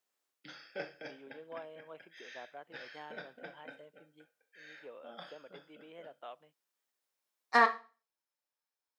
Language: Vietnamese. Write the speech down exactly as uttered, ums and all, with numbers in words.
Ví dụ như ngoài ngoài phim chiếu rạp ra thì ở nhà thì bạn thường hay xem phim gì? Như kiểu xem ở trên ti vi hay laptop này? À.